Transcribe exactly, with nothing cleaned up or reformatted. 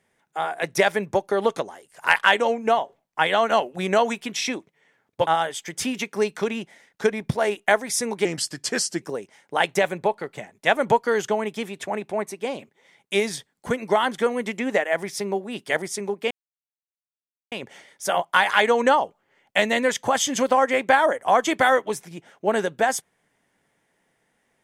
uh, a Devin Booker lookalike. I, I don't know. I don't know. We know he can shoot. But uh, strategically, could he could he play every single game statistically like Devin Booker can? Devin Booker is going to give you twenty points a game. Is Quentin Grimes going to do that every single week, every single game? So I, I don't know. And then there's questions with R J Barrett. R J Barrett was the one of the best